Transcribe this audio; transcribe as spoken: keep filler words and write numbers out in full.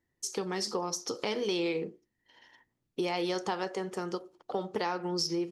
que eu mais gosto é ler. E aí eu tava tentando comprar alguns livros